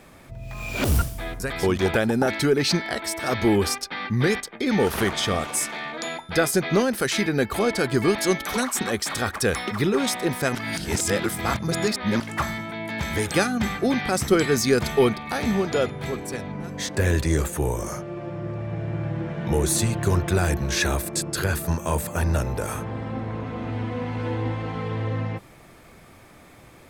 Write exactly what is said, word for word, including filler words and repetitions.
Hol dir deinen natürlichen Extra-Boost mit Immofit-Shots. Das sind neun verschiedene Kräuter-, Gewürz- und Pflanzenextrakte, gelöst in Fermentation, vegan, unpasteurisiert und hundert Prozent. Stell dir vor, Musik und Leidenschaft treffen aufeinander.